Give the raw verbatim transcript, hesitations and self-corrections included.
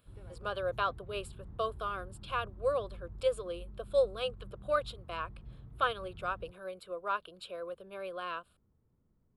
His mother about the waist with both arms, Tad whirled her dizzily the full length of the porch and back, finally dropping her into a rocking chair with a merry laugh.